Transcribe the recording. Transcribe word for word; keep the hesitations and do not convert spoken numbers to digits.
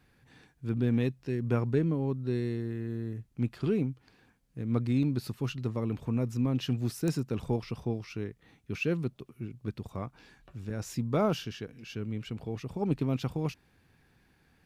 ובאמת, בהרבה מאוד מקרים, מגיעים בסופו של דבר למכונת זמן שמבוססת על חור שחור שיושב בתוכה, והסיבה ששמים שם חור שחור, מכיוון שהחור